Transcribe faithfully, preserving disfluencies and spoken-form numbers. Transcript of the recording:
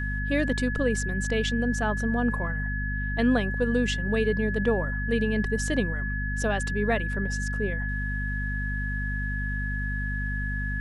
Here the two policemen stationed themselves in one corner, and Link with Lucian waited near the door leading into the sitting room, so as to be ready for Missus Clear.